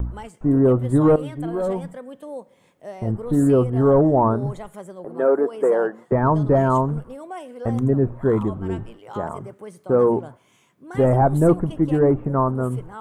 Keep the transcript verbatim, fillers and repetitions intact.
Mas serial o pessoal zero, entra, zero, já entra muito é, grosseira, ou já fazendo alguma coisa. Notice they're down, down, administratively down. So they have no configuration on them.